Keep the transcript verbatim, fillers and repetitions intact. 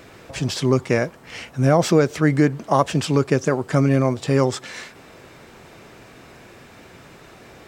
Options to look at. And they also had three good options to look at that were coming in on the tails.